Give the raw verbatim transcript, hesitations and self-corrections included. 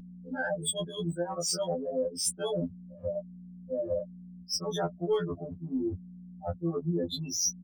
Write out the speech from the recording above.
né, os conteúdos dela são, é, estão, é, é, estão de acordo com o que a teoria diz